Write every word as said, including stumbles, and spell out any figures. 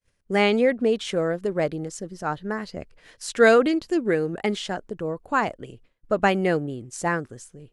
Lanyard made sure of the readiness of his automatic, strode into the room and shut the door quietly, but by no means soundlessly.